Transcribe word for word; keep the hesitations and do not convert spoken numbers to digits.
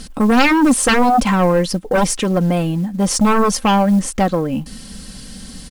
Around the sullen towers of Oyster le Main, the snow was falling steadily.